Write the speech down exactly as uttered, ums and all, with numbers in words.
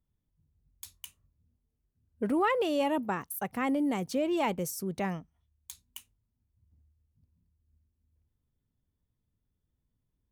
Ruwa ne ya raba tsakanin Najeriya da Sudan.